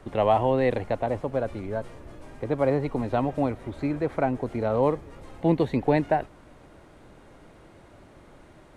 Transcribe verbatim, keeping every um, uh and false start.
su trabajo de rescatar esta operatividad. ¿Qué te parece si comenzamos con el fusil de francotirador punto cincuenta?